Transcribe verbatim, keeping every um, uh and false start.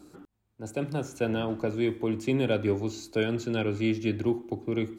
Następna scena ukazuje policyjny radiowóz stojący na rozjeździe dróg, po których